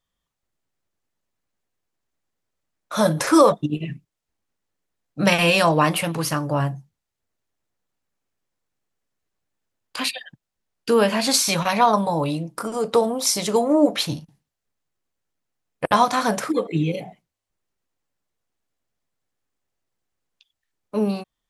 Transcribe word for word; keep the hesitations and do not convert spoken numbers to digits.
很特别，没有，完全不相关。他是，对，他是喜欢上了某一个东西，这个物品，然后它很特别。嗯，